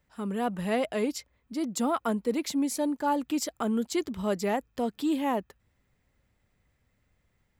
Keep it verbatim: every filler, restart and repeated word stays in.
हमरा भय अछि जे जँ अन्तरिक्ष मिशन काल किछु अनुचित भऽ जाय तँ की होयत।